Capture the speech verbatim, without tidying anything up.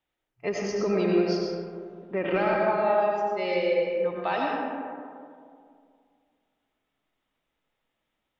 Esos comimos de rajas, de nopal.